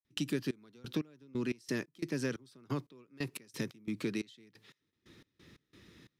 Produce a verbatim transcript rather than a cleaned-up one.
kikötő magyar tulajdonú része kétezer-huszonhattól megkezdheti működését.